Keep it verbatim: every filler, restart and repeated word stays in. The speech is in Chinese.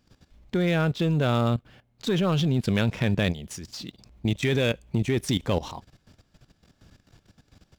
对啊，真的啊，最重要的是你怎么样看待你自己。你觉得你觉得自己够好？